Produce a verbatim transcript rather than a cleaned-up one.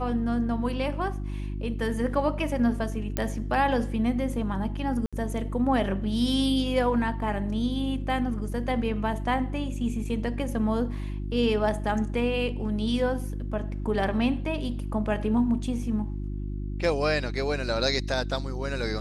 no, no muy lejos, entonces como que se nos facilita así para los fines de semana que nos gusta hacer como hervido, una carnita, nos gusta también bastante y sí, sí siento que somos eh, bastante unidos particularmente y que compartimos muchísimo. Qué bueno, qué bueno, la verdad que está, está muy bueno lo que